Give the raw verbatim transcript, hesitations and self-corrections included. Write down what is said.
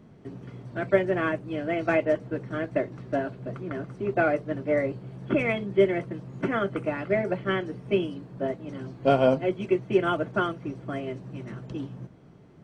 My friends and I, you know, they invited us to the concert and stuff, but, you know, Stu's always been a very caring, generous, and talented guy, very behind the scenes, but, you know, uh-huh. as you can see in all the songs he's playing, you know, he